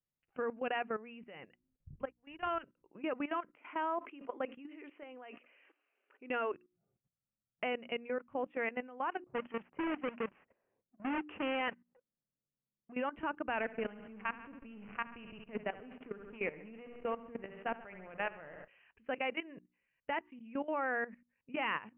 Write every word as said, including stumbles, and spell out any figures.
for whatever reason. Like, we don't, yeah, we don't tell people, like you're saying, like, you know, and in your culture, and in a lot of cultures too, I think it's, we can't, we don't talk about our feelings. You have to be happy because at least you're here. You didn't go through this suffering or whatever. It's like, I didn't, that's your, yeah,